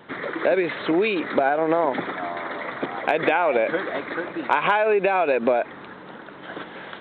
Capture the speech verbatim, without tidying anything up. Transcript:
That'd be sweet, but I don't know. I doubt it. I highly doubt it, but...